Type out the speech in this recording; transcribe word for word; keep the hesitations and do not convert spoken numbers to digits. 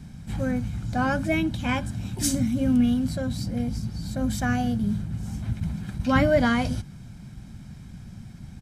for dogs and cats in the Humane Society. Why would I?